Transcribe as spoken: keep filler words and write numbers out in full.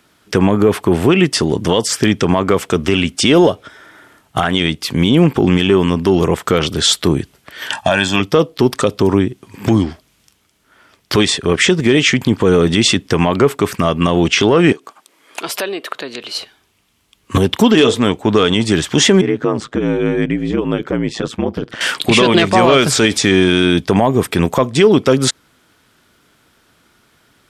Томагавка вылетела, двадцать три томагавка долетела, а они ведь минимум полмиллиона долларов каждый стоит. А результат тот, который был. То есть, вообще-то говоря, чуть не по десять томагавков на одного человека. Остальные-то куда делись? Ну, откуда я знаю, куда они делись? Пусть американская ревизионная комиссия смотрит, куда Счетная у них палата. Деваются эти томагавки. Ну, как делают, так